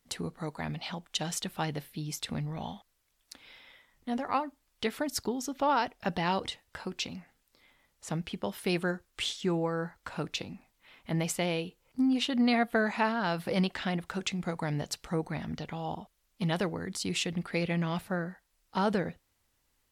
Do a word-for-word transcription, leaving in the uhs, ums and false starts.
to a program and help justify the fees to enroll. Now, there are different schools of thought about coaching. Some people favor pure coaching, and they say you should never have any kind of coaching program that's programmed at all. In other words, you shouldn't create an offer other.